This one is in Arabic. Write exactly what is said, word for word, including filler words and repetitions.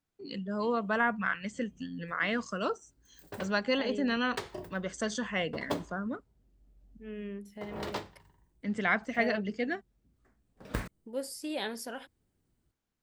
اللي هو بلعب مع الناس اللي معايا وخلاص. بس بعد كده لقيت ان ايوه. انا ما بيحصلش حاجة، يعني فاهمة. امم فاهمك. انت لعبتي حاجة آه، قبل كده؟ بصي انا صراحه